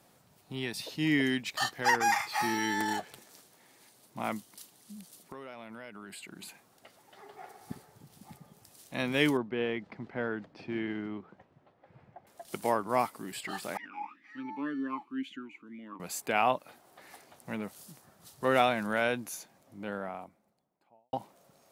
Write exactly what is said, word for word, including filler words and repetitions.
He is huge compared to my Rhode Island red roosters. And they were big compared to the barred rock roosters I had. I mean, the barred rock roosters were more of a stout, where the Rhode Island reds, they're uh, tall.